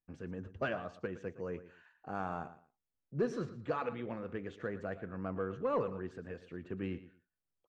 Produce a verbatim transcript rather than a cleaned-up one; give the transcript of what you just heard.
they made the playoffs, basically. Uh, this has got to be one of the biggest trades I can remember as well in recent history, to be